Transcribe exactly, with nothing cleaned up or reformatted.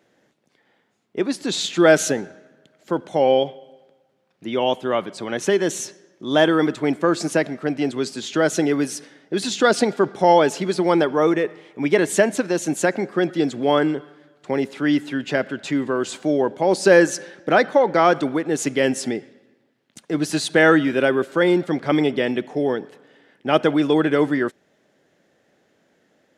It was distressing for Paul, the author of it. So when I say this letter in between First and Second Corinthians was distressing, it was, it was distressing for Paul as he was the one that wrote it. And we get a sense of this in Second Corinthians one, twenty-three through chapter two, verse four. Paul says, "But I call God to witness against me. It was to spare you that I refrained from coming again to Corinth. Not that we lord it over your